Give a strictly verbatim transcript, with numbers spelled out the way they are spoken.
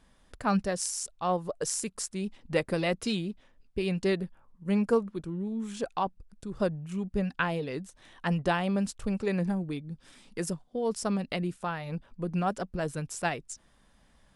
Countess of sixty, décolleté, painted, wrinkled with rouge up to her drooping eyelids, and diamonds twinkling in her wig, is a wholesome and edifying, but not a pleasant sight.